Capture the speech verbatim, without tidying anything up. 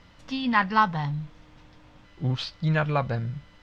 Ústí nad Labem. Ústí nad Labem.